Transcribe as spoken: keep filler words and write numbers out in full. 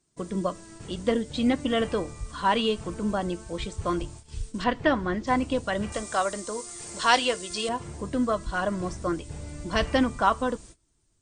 కుటుంబం. ఇద్దరు చిన్న పిల్లలతో భార్యే కుటుంబాన్ని పోషిస్తోంది. భర్త మంచానికే పరిమితం కావడంతో భార్య విజయ కుటుంబ భారం మోస్తోంది. భర్తను కాపాడు